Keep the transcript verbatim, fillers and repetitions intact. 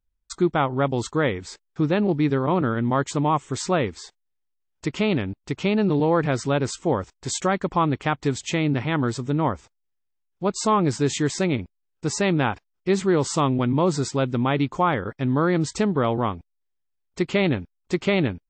scoop out rebels' graves, who then will be their owner and march them off for slaves. To Canaan, to Canaan the Lord has led us forth, to strike upon the captives' chain the hammers of the north. What song is this you're singing? The same that Israel sung when Moses led the mighty choir, and Miriam's timbrel rung. To Canaan, to Canaan,